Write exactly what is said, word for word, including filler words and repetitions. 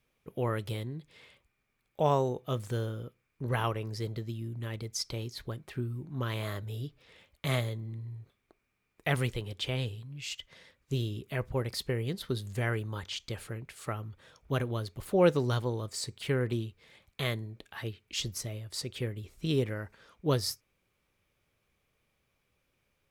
Oregon, all of the routings into the United States went through Miami, and everything had changed. The airport experience was very much different from what it was before. The level of security, and I should say of security theater, was